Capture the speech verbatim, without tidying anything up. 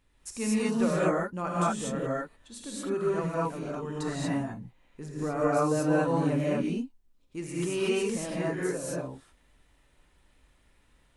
Skinny and dark, not too dark, just a good healthy outward tan. His brows level and heavy, his gaze candid itself.